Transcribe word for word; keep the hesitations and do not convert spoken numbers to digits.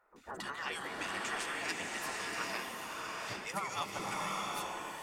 Hiring managers are having difficulty. If you have